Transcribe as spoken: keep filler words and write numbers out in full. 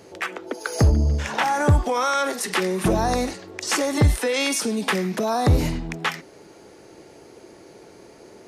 I don't want it to go right. Save your face when you come by.